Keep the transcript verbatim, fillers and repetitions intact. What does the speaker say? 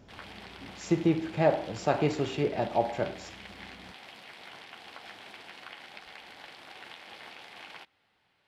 Citycab Sakae Sushi and Optrex.